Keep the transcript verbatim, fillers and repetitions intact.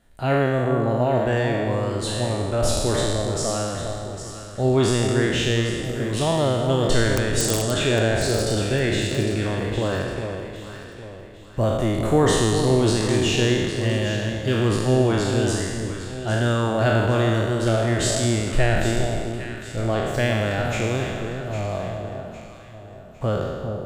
I remember Mahara Bay was one of the best courses on this island. Always in great shape. It was on a military base, so unless you had access to the base, you couldn't get on the play. But the course was always in good shape, and it was always busy. I know I have a buddy that lives out here skiing, Kathy. They're like family, actually. Uh, but